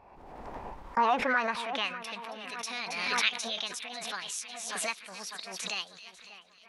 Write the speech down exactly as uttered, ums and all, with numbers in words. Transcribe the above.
I open my letter again to inform that Turner, acting against Ray's advice, has left the hospital today.